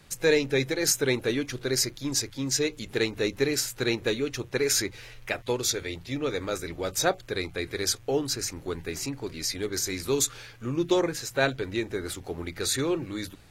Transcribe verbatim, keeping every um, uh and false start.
treinta y tres, treinta y ocho, trece, quince, quince y treinta y tres, treinta y ocho, trece, catorce, veintiuno, además del WhatsApp treinta y tres, once, cincuenta y cinco, diecinueve, sesenta y dos. Lulú Torres está al pendiente de su comunicación, Luis